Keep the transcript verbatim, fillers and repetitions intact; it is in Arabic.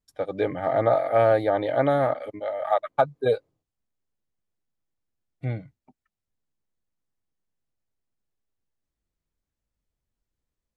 استخدمها انا. آه، يعني انا م- على حد. مم.